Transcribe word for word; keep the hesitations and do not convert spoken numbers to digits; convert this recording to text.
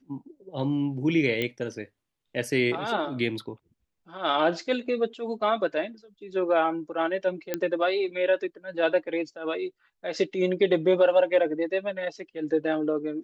हम भूल ही गए एक तरह से ऐसे हाँ गेम्स को। हाँ, आजकल के बच्चों को कहाँ पता है इन सब चीजों का। हम पुराने तो हम खेलते थे भाई, मेरा तो इतना ज्यादा क्रेज था भाई। ऐसे टीन के डिब्बे भर भर के रख देते मैंने, ऐसे खेलते थे हम लोग।